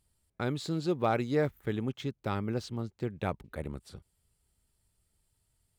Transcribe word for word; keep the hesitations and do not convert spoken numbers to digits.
أمۍ سٕنٛزٕ واریٛاہ فلمہِ چھِ تاملَس منٛز تہِ ڈب کَرمَژٕ۔